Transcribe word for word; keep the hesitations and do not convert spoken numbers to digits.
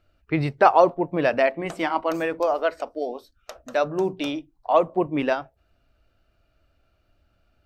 फिर जितना आउटपुट मिला दैट मीन्स यहाँ पर मेरे को अगर सपोज डब्ल्यू टी आउटपुट मिला